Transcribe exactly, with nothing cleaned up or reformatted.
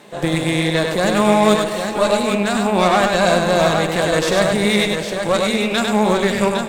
به لكنود وإنه على ذلك لشهيد وإنه لحب